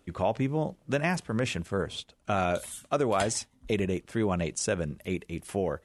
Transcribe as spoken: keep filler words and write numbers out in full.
you call people, then ask permission first. Uh, otherwise, eight eight eight, three one eight, seven eight eight four.